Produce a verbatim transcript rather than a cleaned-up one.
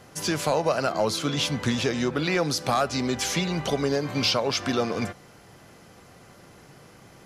T V bei einer ausführlichen Pilcher Jubiläumsparty mit vielen prominenten Schauspielern und